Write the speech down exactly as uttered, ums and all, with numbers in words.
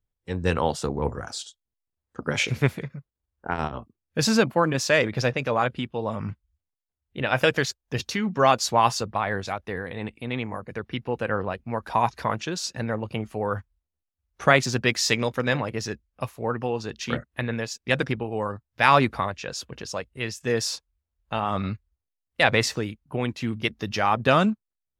and then also well-dressed progression. um, this is important to say because I think a lot of people, um, you know, I feel like there's there's two broad swaths of buyers out there in, in any market. There are people that are like more cost conscious and they're looking for price is a big signal for them. Like, is it affordable? Is it cheap? Right. And then there's the other people who are value conscious, which is like, is this, um, yeah, basically going to get the job done